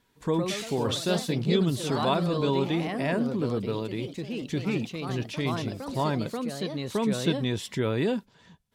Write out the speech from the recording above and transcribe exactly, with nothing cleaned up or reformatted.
approach for assessing human survivability and livability to heat in a changing climate. From Sydney, Australia,